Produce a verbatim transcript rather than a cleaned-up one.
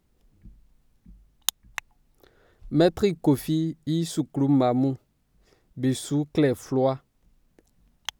Metrik kofi i sukulu mamu besu klɛ flua.